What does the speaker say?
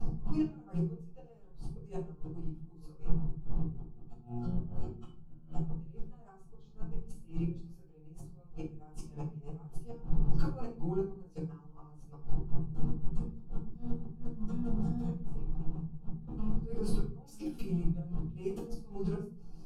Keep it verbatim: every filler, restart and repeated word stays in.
qui non considerare studiano proprio diffuso che Древна разкошната мистерија што се пренесува од генерација на генерација како неголемо национално азно. Тој гастрономски филм гледан со мудрост